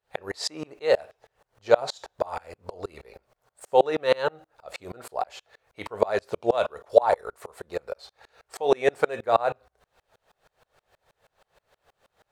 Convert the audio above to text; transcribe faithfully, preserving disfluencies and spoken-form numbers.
and receive it just by believing. Fully man of human flesh, he provides the blood required for forgiveness. Fully infinite God,